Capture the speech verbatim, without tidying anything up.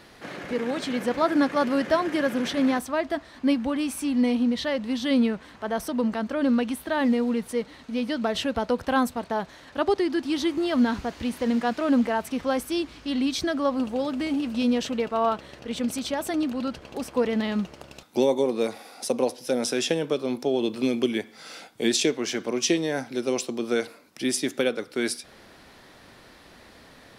В первую очередь заплаты накладывают там, где разрушение асфальта наиболее сильное и мешает движению. Под особым контролем магистральные улицы, где идет большой поток транспорта. Работы идут ежедневно под пристальным контролем городских властей и лично главы Вологды Евгения Шулепова. Причем сейчас они будут ускорены. Глава города собрал специальное совещание по этому поводу. Даны были исчерпывающие поручения для того, чтобы это привести в порядок. То есть